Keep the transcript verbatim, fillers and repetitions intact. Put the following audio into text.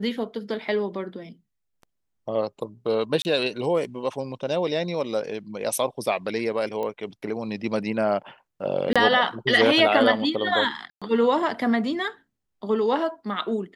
نظيفة وبتفضل حلوة برضو يعني. اه طب ماشي، اللي هو بيبقى في المتناول يعني، ولا اسعار خزعبليه بقى اللي هو كانوا بيتكلموا ان دي مدينه آه، اللي هو لا من لا أحدث لا، ولايات هي العالم كمدينة والكلام ده؟ غلوها كمدينة غلوها معقول.